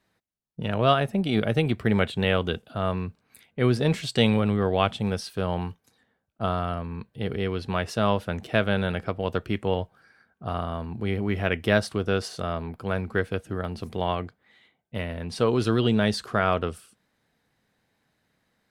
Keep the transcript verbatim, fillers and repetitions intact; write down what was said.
Yeah, well, I think you I think you pretty much nailed it. Um, it was interesting when we were watching this film. Um, it, it was myself and Kevin and a couple other people. Um, we we had a guest with us, um, Glenn Griffith, who runs a blog, and so it was a really nice crowd of